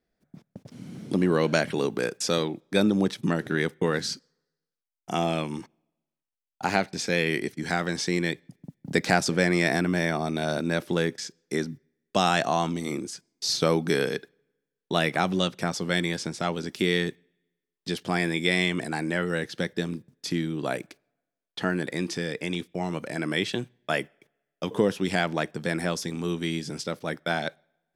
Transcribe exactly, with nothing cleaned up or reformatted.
let me roll back a little bit. So Gundam Witch of Mercury, of course. Um, I have to say, if you haven't seen it, the Castlevania anime on uh, Netflix is by all means so good. Like, I've loved Castlevania since I was a kid, just playing the game, and I never expect them to, like, turn it into any form of animation. Like, of course, we have, like, the Van Helsing movies and stuff like that,